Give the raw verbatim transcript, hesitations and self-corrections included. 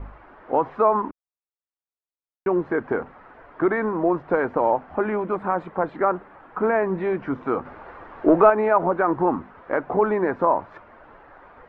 어썸 종 세트, 그린 몬스터에서 헐리우드 사십팔 시간 클렌즈 주스, 오가니아 화장품 에콜린에서